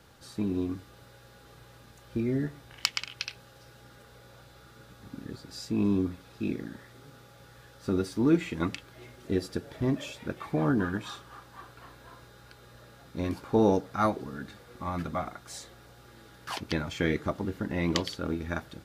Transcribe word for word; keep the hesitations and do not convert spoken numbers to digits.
seam here. There's a seam here. So the solution is to pinch the corners and pull outward on the box. Again, I'll show you a couple different angles, so you have to